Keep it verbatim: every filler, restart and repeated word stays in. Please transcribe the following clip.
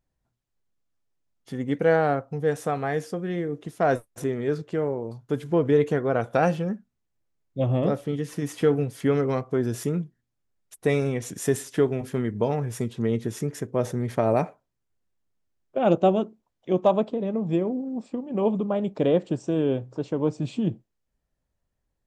Te liguei pra conversar mais sobre o que fazer mesmo, que eu tô de bobeira aqui agora à tarde, né? Tô a Aham. fim de assistir algum filme, alguma coisa assim. Tem, você assistiu algum filme bom recentemente, assim, que você possa me falar? Cara, eu tava, eu tava querendo ver o filme novo do Minecraft. Você, você chegou a assistir?